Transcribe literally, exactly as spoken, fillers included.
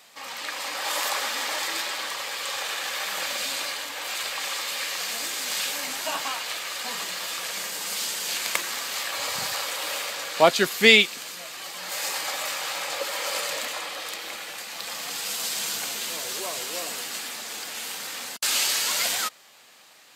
Watch your feet.